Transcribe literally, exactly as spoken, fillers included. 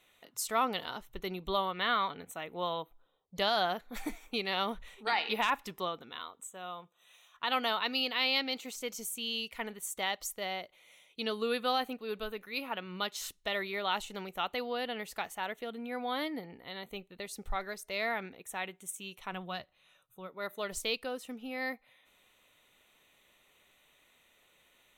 strong enough, but then you blow them out and it's like, well, duh, you know, right. You have to blow them out. So I don't know. I mean, I am interested to see kind of the steps that, you know, Louisville, I think we would both agree, had a much better year last year than we thought they would under Scott Satterfield in year one. And, and I think that there's some progress there. I'm excited to see kind of what, where Florida State goes from here.